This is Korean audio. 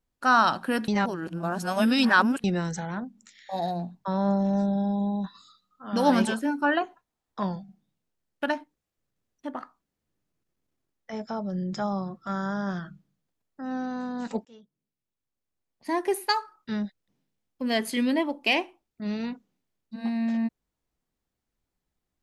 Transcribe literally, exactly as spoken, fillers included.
그래도 말하잖아. 의미는 아무리, 유명한 사람? 어, 어. 어, 아, 너가 먼저 이거, 생각할래? 어, 그래, 해봐. 내가 먼저, 아, 음, 오케이. 생각했어? 응, 그럼 내가 질문해볼게. 응. 음,